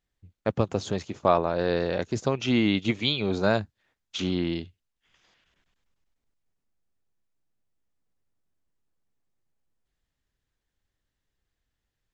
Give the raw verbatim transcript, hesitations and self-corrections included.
É plantações que fala, é a questão de, de vinhos, né? De,